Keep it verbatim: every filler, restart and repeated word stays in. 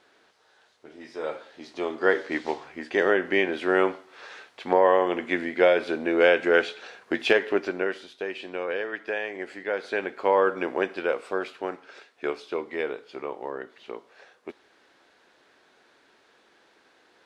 But he's uh he's doing great, people. He's getting ready to be in his room. Tomorrow I'm going to give you guys a new address. We checked with the nurse's station, though. Everything, if you guys send a card and it went to that first one, he'll still get it, so don't worry. So